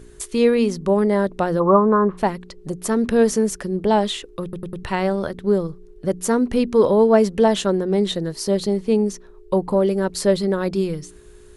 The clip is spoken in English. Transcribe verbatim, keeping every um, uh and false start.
This theory is borne out by the well-known fact that some persons can blush or pale at will, that some people always blush on the mention of certain things or calling up certain ideas.